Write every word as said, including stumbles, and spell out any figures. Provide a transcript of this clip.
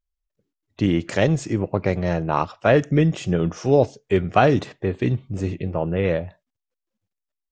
Die Grenzübergänge nach Waldmünchen und Furth im Wald befinden sich in der Nähe.